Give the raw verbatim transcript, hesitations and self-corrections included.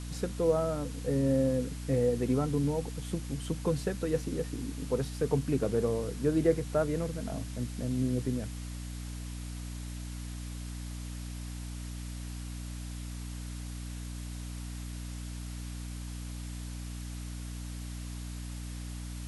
concepto va eh, eh, derivando un nuevo sub- subconcepto y así y así, y por eso se complica, pero yo diría que está bien ordenado, en, en mi opinión.